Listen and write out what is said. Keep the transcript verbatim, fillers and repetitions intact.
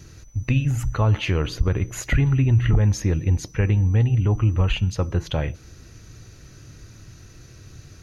These cultures were extremely influential in spreading many local versions of the style.